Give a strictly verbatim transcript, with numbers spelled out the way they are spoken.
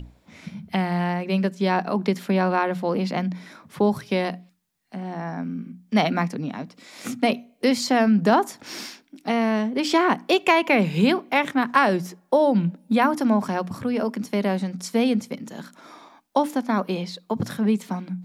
Uh, ik denk dat ja, ook dit voor jou waardevol is. En volg je... Um, nee, maakt ook niet uit. Nee, dus um, dat. Uh, dus ja, ik kijk er heel erg naar uit om jou te mogen helpen groeien ook in tweeduizend tweeëntwintig. Of dat nou is op het gebied van